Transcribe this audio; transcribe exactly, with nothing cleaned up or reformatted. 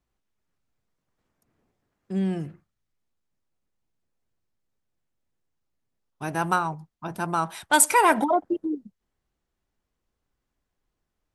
Hum, vai dar mal, vai dar mal. Mas, cara, agora tem-